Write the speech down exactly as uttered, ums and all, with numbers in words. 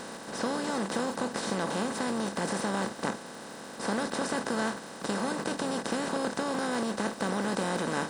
宋四彫刻師の編纂に携わった。その著作は基本的に旧宝刀側に立ったものであるが、